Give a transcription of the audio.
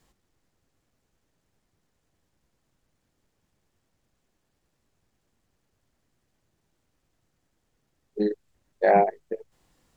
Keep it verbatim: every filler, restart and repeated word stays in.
Mm, ya,